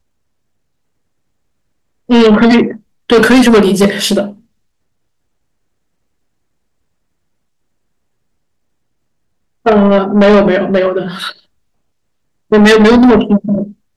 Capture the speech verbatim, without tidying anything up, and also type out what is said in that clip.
嗯，可以，对，可以这么理解，是的。呃，没有没有没有的，我没有没有那么平衡。